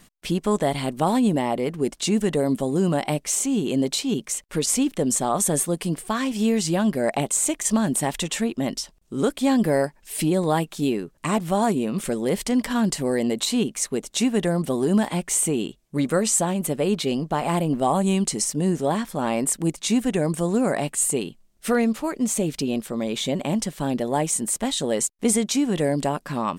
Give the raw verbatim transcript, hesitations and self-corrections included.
People that had volume added with Juvederm Voluma X C in the cheeks perceived themselves as looking five years younger at six months after treatment. Look younger, feel like you. Add volume for lift and contour in the cheeks with Juvederm Voluma X C. Reverse signs of aging by adding volume to smooth laugh lines with Juvederm Volure X C. For important safety information and to find a licensed specialist, visit Juvederm dot com.